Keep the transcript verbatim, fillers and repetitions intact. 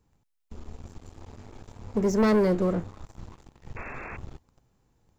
Безманная дура.